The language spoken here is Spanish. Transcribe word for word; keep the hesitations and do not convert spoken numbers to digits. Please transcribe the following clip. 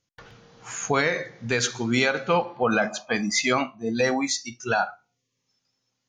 Fue descubierto por la expedición de Lewis y Clark.